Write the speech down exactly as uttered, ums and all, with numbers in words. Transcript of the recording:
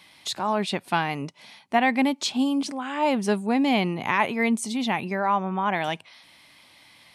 scholarship fund that are going to change lives of women at your institution, at your alma mater. Like,